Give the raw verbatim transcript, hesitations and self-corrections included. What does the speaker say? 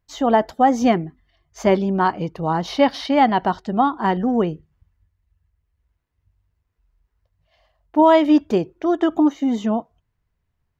Sur la troisième, Salima et toi cherchez un appartement à louer. Pour éviter toute confusion